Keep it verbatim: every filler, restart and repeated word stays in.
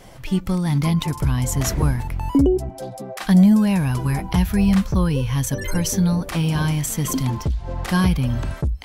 people and enterprises work. A new era where every employee has a personal A I assistant, guiding